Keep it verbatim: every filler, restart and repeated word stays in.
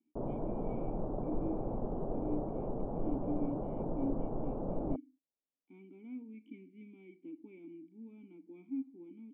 Angalau wiki nzima itakuwa ya mvua, na kwa hapo wanao